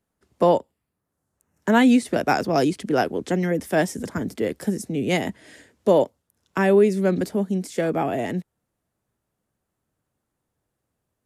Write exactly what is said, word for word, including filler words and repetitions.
But, and I used to be like that as well. I used to be like, well, January the first is the time to do it because it's New Year. But I always remember talking to Joe about it, and